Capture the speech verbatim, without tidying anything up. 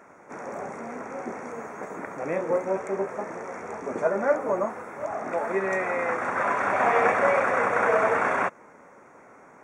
Daniel, ¿cuál es tu gusto? ¿Lo echaron algo o no? No, viene...